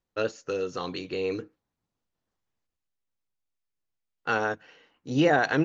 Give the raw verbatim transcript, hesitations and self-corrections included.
Us, the zombie game. Uh, yeah, I'm